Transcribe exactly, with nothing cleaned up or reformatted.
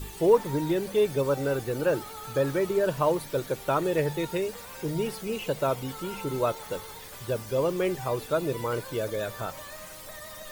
Fort William के governor general Belvedere house Calcutta में रहते थे उन्नीसवीं शताब्दी की शुरुआत तक, जब गवर्नमेंट हाउस का निर्माण किया गया था।